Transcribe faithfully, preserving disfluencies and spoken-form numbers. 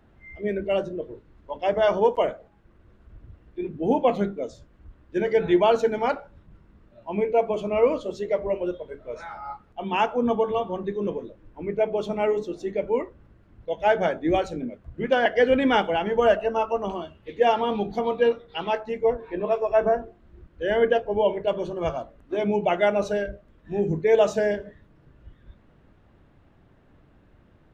আমি এনেকুৱা ৰাজনীতি নকৰোঁ। ককাই ভাই হ'ব পাৰে, কিন্তু বহু পাৰ্থক্য আছে। যেনেকৈ ডিবাৰ চিনেমাত অমিতাভ বচ্চন আৰু শশী কাপুৰৰ মাজত পাৰ্থক্য আছে। আৰু মাকো নবদলাওঁ, ভণ্টিকো নবদলাওঁ। অমিতাভ বচ্চন আৰু শশী কাপুৰ ককাই ভাই ডিবাৰ চিনেমাত দুইটা একেজনী মাকৰ। আমি বাৰু একে মাকৰ নহয়। এতিয়া আমাৰ মুখ্যমন্ত্ৰীয়ে আমাক কি কয়, কেনেকুৱা ককাই ভাই? তেওঁ এতিয়া ক'ব অমিতাভ বচ্চনৰ ভাষাত যে মোৰ বাগান আছে, মোৰ হোটেল আছে,